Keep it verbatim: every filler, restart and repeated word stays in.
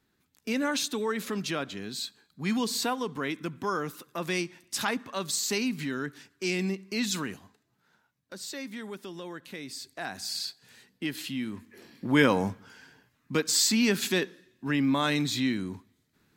In our story from Judges, we will celebrate the birth of a type of Savior in Israel. A Savior with a lowercase s, if you will. But see if it reminds you